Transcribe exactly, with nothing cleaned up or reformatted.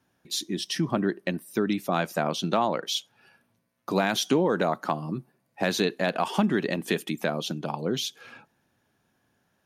is two hundred thirty-five thousand dollars. Glassdoor dot com has it at one hundred fifty thousand dollars.